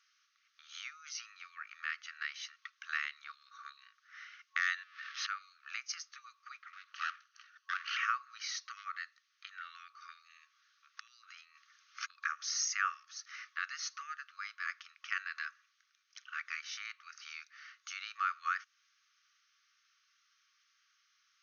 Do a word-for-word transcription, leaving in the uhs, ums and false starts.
using your imagination to plan your home. And so let's just do a quick recap on how we started Interlock Home building for ourselves. Now this started way back in Canada. Like I shared with you, Judy, my wife,